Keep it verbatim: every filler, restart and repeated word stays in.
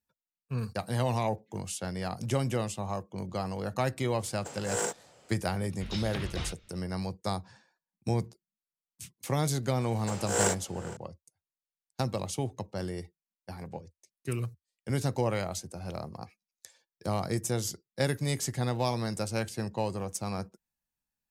Mm. Ja he on haukkunut sen ja John Jones on haukkunut Ganu ja kaikki U F C-ajattelijat pitää niitä niinku merkityksettöminä, mutta, mutta Francis Nganuhan on tämän pelin suurin voittaja. Hän pelasi uhkapeliä ja hän voitti. Kyllä. Ja nyt hän korjaa sitä hedelmää. Ja itse asiassa Erik Niksik, hänen valmentajansa Extreme Couture, sanoi, että